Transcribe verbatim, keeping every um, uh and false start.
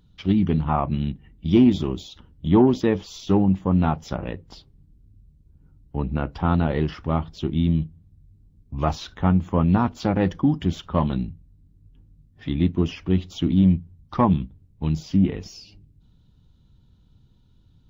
geschrieben haben, Jesus, Josefs Sohn von Nazareth. Und Nathanael sprach zu ihm, Was kann von Nazareth Gutes kommen? Philippus spricht zu ihm, Komm und sieh es.